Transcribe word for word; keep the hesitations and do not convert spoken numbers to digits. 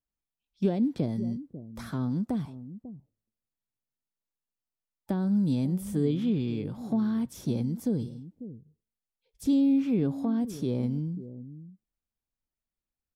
元稹，唐代。当年此日花前醉，今日花前